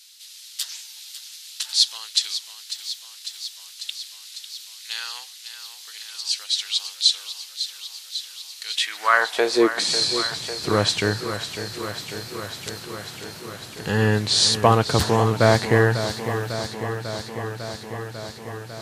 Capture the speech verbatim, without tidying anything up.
Spawn two. Spawn two. Spawn two. Spawn two. Spawn two. Now, now we're gonna put the thrusters on. So go to wire physics, thruster, thruster, thruster, thruster, thruster, thruster, and spawn a couple on the back here.